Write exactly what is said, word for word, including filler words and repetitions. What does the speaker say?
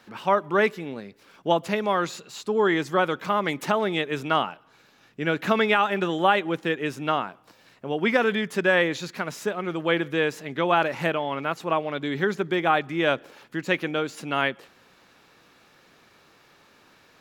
heartbreakingly, while Tamar's story is rather calming, telling it is not. You know, coming out into the light with it is not. And what we got to do today is just kind of sit under the weight of this and go at it head on, and that's what I want to do. Here's the big idea, if you're taking notes tonight.